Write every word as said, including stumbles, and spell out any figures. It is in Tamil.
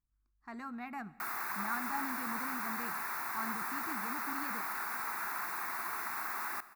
ஹலோ மேடம், நான் தான் இங்கே முதலில் வந்தேன். அந்த சீட்டு எனக்குரியது.